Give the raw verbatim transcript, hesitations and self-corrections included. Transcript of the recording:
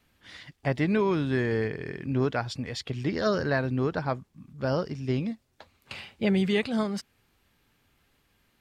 Er det noget, øh, noget, der har sådan eskaleret, eller er det noget, der har været i længe? Jamen i virkeligheden